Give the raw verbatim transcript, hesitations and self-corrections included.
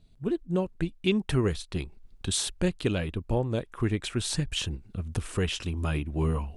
Would it not be interesting to speculate upon that critic's reception of the freshly made world?